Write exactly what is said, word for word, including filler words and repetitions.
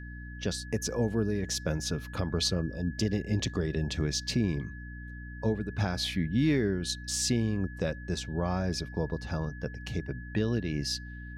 Just it's overly expensive, cumbersome, and didn't integrate into his team. Over the past few years, seeing that this rise of global talent, that the capabilities